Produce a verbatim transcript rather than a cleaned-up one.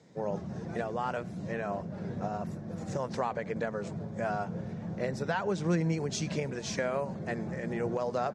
world. You know, a lot of, you know, uh, philanthropic endeavors. Uh, and so that was really neat when she came to the show and, and you know, welled up.